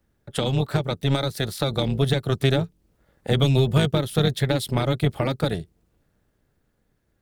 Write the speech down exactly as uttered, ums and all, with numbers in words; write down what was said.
ଚୌମୁଖା ପ୍ରତିମାର ଶୀର୍ଷ ଗମ୍ବୁଜାକୃତିର ଏବଂ ଉଭୟ ପାର୍ଶ୍ୱରେ ଛିଡ଼ା ସ୍ମାରକୀ ଫଳକରେ